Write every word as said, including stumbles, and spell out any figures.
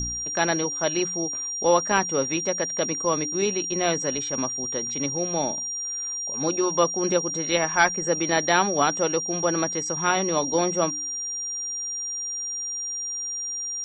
kana ni uhalifu wa wakati wa vita katika mikoa miwili inayozalisha mafuta nchini humo. Kwa mujibu wa makundi ya kutetea haki za binadamu, watu waliokumbwa na mateso hayo ni wagonjwa